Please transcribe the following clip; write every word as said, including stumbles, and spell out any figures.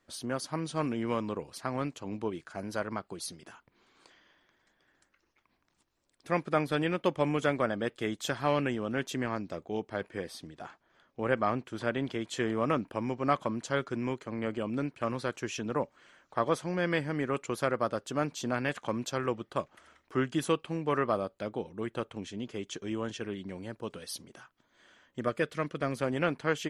였으며 삼선 의원으로 상원 정보위 간사를 맡고 있습니다. 트럼프 당선인은 또 법무장관의 맷 게이츠 하원 의원을 지명한다고 발표했습니다. 올해 마흔두 살인 게이츠 의원은 법무부나 검찰 근무 경력이 없는 변호사 출신으로 과거 성매매 혐의로 조사를 받았지만 지난해 검찰로부터 불기소 통보를 받았다고 로이터 통신이 게이츠 의원실을 인용해 보도했습니다. 이 밖에 트럼프 당선인은 털시